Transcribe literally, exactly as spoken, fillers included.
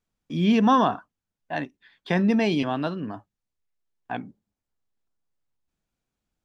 İyiyim ama yani kendime iyiyim, anladın mı? Yani